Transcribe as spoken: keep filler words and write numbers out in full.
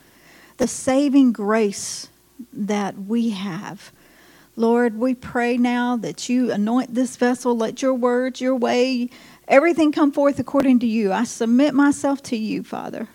the saving grace that we have. Lord, we pray now that you anoint this vessel. Let your words, your way, everything come forth according to you. I submit myself to you, Father.